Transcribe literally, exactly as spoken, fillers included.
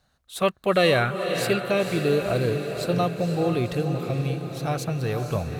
सतपदाया चिल्का बिलो आरो सोनाब बंग लैथो मोखांनि सा-सानजायाव दं।